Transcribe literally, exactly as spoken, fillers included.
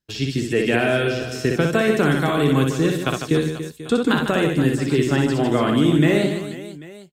qui se dégage. C'est peut-être encore les motifs parce que toute ma tête me dit que les Saints vont gagner, mais